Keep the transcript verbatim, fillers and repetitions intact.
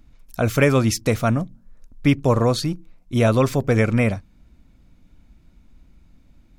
Alfredo Di Stefano, Pippo Rossi y Adolfo Pedernera.